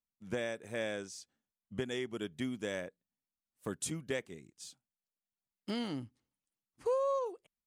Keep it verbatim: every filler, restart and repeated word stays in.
that has been able to do that for two decades. Mm. Whoo!